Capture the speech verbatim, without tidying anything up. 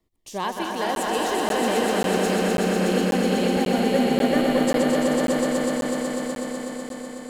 டிராஃபிக்ல station வர நேரம் வந்துருச்சு. ரயில் கொஞ்சம் லேட்டா வந்து நின்னதா போச்சு.